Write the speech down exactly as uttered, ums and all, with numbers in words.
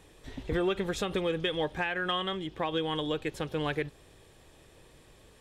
If you're looking for something with a bit more pattern on them, you probably want to look at something like a